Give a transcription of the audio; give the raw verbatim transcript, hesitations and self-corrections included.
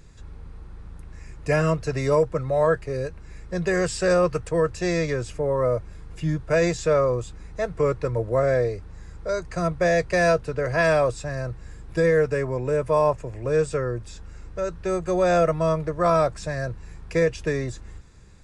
down to the open market and there sell the tortillas for a few pesos and put them away. Uh, come back out to their house and there they will live off of lizards. Uh, they'll go out among the rocks and catch these